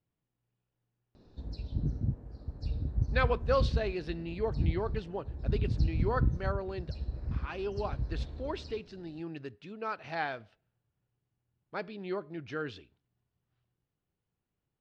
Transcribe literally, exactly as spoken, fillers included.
Now, what they'll say is in New York, New York is one. I think it's New York, Maryland, Iowa. There's four states in the union that do not have, might be New York, New Jersey.